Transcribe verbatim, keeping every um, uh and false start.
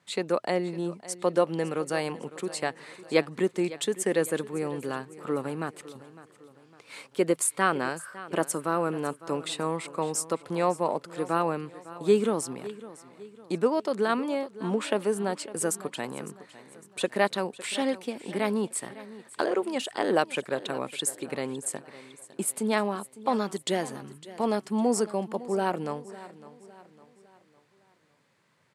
się do Elli z podobnym rodzajem uczucia, jak Brytyjczycy rezerwują dla królowej matki. Kiedy w Stanach pracowałem nad tą książką, stopniowo odkrywałem jej rozmiar. I było to dla mnie, muszę wyznać, zaskoczeniem. Przekraczał wszelkie granice, ale również Ella przekraczała wszystkie granice. Istniała ponad jazzem, ponad muzyką popularną.